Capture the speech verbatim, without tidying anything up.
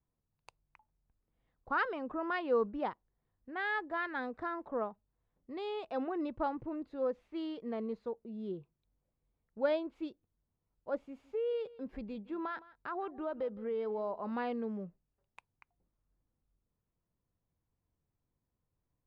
Kwame Nkrumah yɛ obi a na Ghana nkankro ne emu nipa mpumtuo si nani so yie. Wenti osisi mfididwuma ahodoɔ bebree wɔ ɔman no mu.